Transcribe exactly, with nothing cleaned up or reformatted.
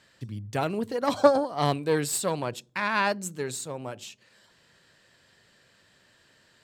to be done with it all. Um, there's so much ads. There's so much